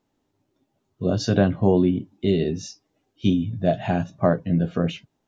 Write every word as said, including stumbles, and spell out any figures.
Blessed and holy is he that hath part in the first fruits.